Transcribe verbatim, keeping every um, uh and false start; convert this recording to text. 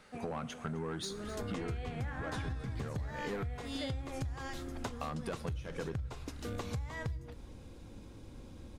entrepreneurs here in Western North Carolina area. Um, definitely check everything.